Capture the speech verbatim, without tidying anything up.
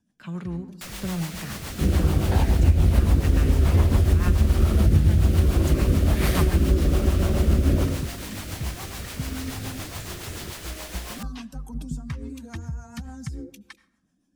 เขารู้ตรงกับที่เราใจเรานะคะ